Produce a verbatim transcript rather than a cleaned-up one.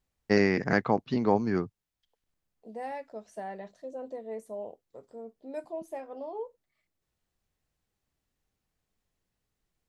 et un camping en mieux. D'accord, ça a l'air très intéressant. Donc, euh, me concernant,